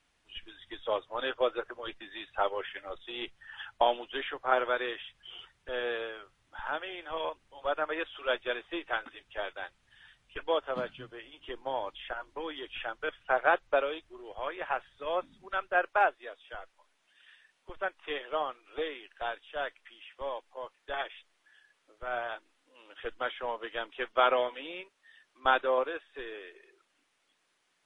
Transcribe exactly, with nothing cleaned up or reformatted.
که سازمان حفاظت محیط زیست، هواشناسی، آموزش و پرورش، همه اینها اومدن و یه صورت جلسه تنظیم کردن که با توجه به این که ما شنبه و یک شنبه فقط برای گروه‌های حساس، اونم در بعضی از شهرها، گفتن تهران، ری، قرچک، پیشوا، پاکدشت و خدمت شما بگم که ورامین، مدارس